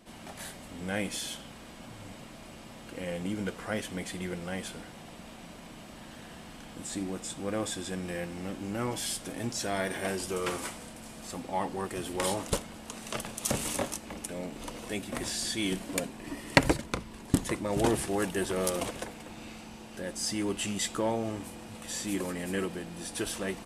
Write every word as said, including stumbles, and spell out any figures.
Nice. And even the price makes it even nicer. Let's see what's what else is in there. Nothing else. The inside has the some artwork as well. Don't think you can see it, but take my word for it. There's a that C O G skull. You can see it only a little bit. It's just like